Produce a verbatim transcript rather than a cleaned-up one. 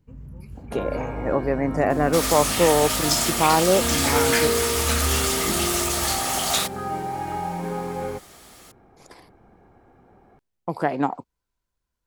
Che ovviamente è l'aeroporto principale, ma Okay, no.